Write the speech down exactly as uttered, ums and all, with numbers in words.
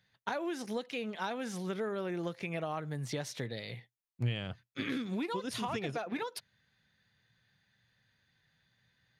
I was looking. I was literally looking at Ottomans yesterday. Yeah, we don't well, talk about. Is, we don't.